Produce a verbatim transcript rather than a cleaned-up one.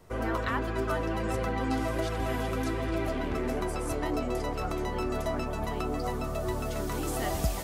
Now add the contents in which you wish to measure to the container and suspend it to calculate the final weight. To reset it,